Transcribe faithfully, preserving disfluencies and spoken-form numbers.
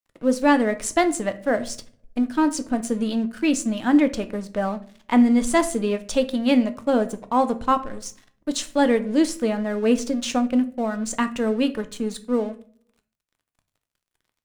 It was rather expensive at first, in consequence of the increase in the undertaker's bill and the necessity of taking in the clothes of all the paupers, which fluttered loosely on their wasted, shrunken forms after a week or two's gruel.